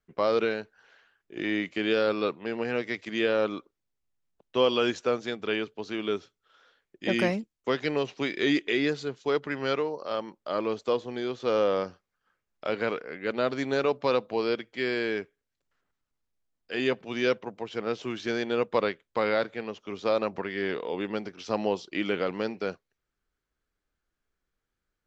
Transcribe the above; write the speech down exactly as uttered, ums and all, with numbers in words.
padre y quería, la- me imagino que quería l- toda la distancia entre ellos posibles. Y Ok. fue que nos fui, e- ella, se fue primero a, a los Estados Unidos a, a gar- ganar dinero para poder que ella pudiera proporcionar suficiente dinero para pagar que nos cruzaran, porque obviamente cruzamos ilegalmente.